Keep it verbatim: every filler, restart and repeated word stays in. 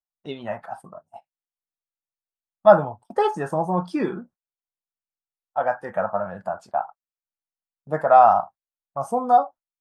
意味ないか、そうだね。まあ、でも、期待値でそもそもきゅう上がってるから、パラメータ値が。だから、ま、そんな